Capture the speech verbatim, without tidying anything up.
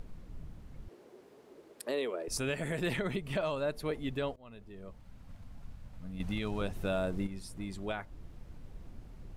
Anyway, so there, there we go. That's what you don't want to do when you deal with uh, these these whack